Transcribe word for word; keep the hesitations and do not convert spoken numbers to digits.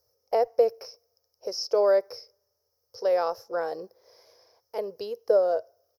epic, historic playoff run and beat the